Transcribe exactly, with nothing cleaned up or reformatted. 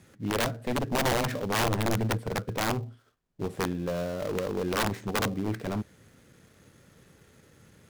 كبيره. فكره ان هو عايش قضايا مهمه جدا في الراب بتاعه، وفي واللي هو مش مجرد بيقول كلام